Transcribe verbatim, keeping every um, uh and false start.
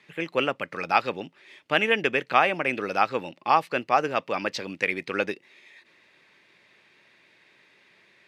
வீரர்கள் கொல்லப்பட்டுள்ளதாகவும் பனிரண்டு பேர் காயமடைந்துள்ளதாகவும் ஆப்கன் பாதுகாப்பு அமைச்சகம் தெரிவித்துள்ளது.